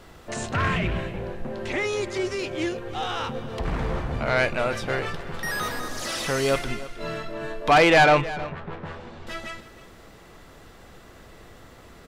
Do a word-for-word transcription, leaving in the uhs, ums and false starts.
Alright, now let's hurry. Let's hurry up and bite at him.